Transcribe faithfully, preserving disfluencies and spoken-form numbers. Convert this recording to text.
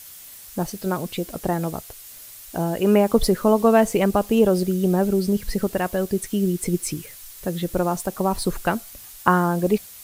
Dá se to naučit a trénovat. I my jako psychologové si empatii rozvíjíme v různých psychoterapeutických výcvicích. Takže pro vás taková vsuvka. A když